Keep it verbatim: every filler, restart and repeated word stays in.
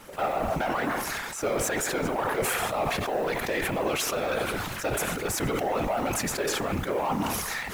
uh, memory. So thanks to the work of uh, people like Dave and others, uh, that the suitable environments these days to run Go on.